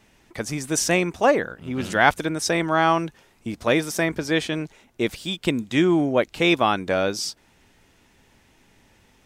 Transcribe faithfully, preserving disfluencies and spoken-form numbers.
because he's the same player. Mm-hmm. He was drafted in the same round. He plays the same position. If he can do what Kayvon does,